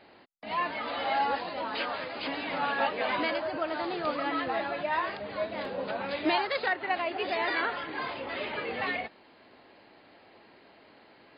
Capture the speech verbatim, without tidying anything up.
मैंने से बोला था नहीं होगा, नहीं होगा। मैंने तो शर्त लगाई थी गया ना।